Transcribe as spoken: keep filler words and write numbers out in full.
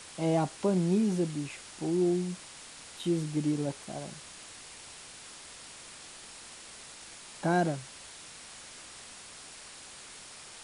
É a Panisa, bicho. Putz grila, cara. Cara.